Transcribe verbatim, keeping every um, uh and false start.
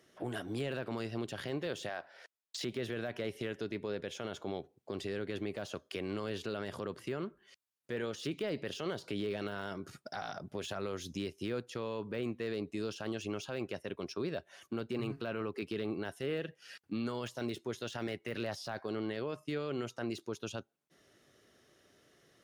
una mierda, como dice mucha gente. O sea, sí que es verdad que hay cierto tipo de personas, como considero que es mi caso, que no es la mejor opción, pero sí que hay personas que llegan a, a, pues a los dieciocho, veinte, veintidós años y no saben qué hacer con su vida. No tienen claro lo que quieren hacer, no están dispuestos a meterle a saco en un negocio, no están dispuestos a